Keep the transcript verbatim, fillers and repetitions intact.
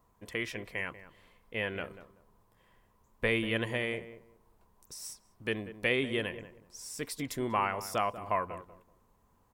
concentration camp in Bayenhe, Bayenhe, sixty-two miles south of Harbin.